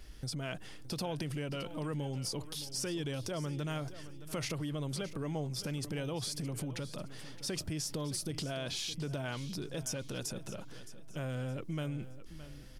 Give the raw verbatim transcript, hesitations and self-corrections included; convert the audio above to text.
som är totalt influerade av Ramones och säger det att ja, men den här första skivan de släpper, Ramones, den inspirerade oss till att fortsätta. Sex Pistols, The Clash, The Damned, et cetera et cetera. Uh, men